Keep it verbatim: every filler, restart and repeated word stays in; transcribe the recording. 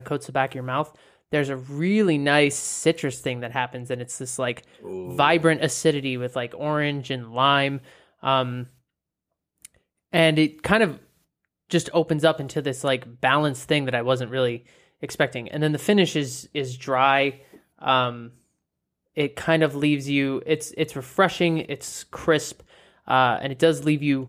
coats the back of your mouth, there's a really nice citrus thing that happens, and it's this like Ooh. vibrant acidity with like orange and lime. Um, and it kind of just opens up into this like balanced thing that I wasn't really expecting. And then the finish is is dry. Um, it kind of leaves you, it's it's refreshing, it's crisp, uh, and it does leave you